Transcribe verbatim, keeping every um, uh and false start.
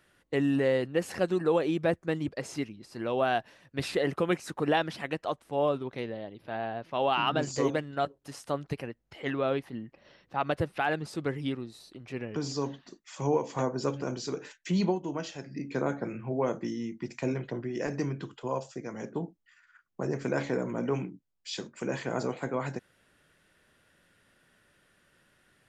ال- الناس خدوا اللي هو ايه باتمان يبقى سيريس، اللي هو مش الكوميكس كلها مش حاجات اطفال وكده يعني. ف... فهو عمل تقريبا بالظبط. نوت ستانت كانت حلوه قوي في ال... في عامه في عالم السوبر هيروز ان جنرال. بالظبط فهو فبالظبط أنا بالظبط- في برضه مشهد ليه كده، كان هو بي بيتكلم، كان بيقدم الدكتوراه في جامعته، وبعدين في الاخر لما قال لهم ش- في الاخر عايز اقول حاجه واحده